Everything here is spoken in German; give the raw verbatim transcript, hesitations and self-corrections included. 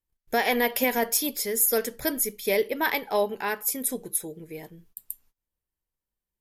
Bei einer Keratitis sollte prinzipiell immer ein Augenarzt hinzugezogen werden.